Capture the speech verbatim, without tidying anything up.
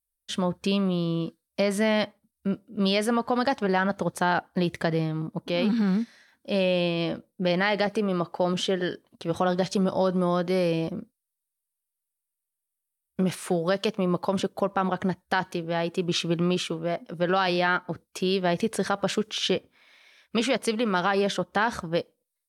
משמעותי מאיזה, מאיזה מקום הגעת ולאן את רוצה להתקדם, אוקיי? Mm-hmm. אה, בעיניי הגעתי ממקום של, כביכול הרגשתי מאוד מאוד אה, מפורקת ממקום שכל פעם רק נתתי והייתי בשביל מישהו ו- ולא היה אותי, והייתי צריכה פשוט שמישהו יציב לי מראה יש אותך,